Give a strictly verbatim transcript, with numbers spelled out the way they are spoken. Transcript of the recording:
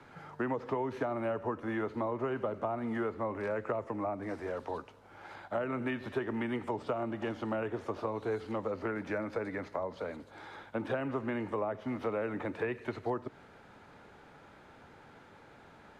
We must close Shannon Airport to the U S military by banning U S military aircraft from landing at the airport. Ireland needs to take a meaningful stand against America's facilitation of Israeli genocide against Palestine. In terms of meaningful actions that Ireland can take to support the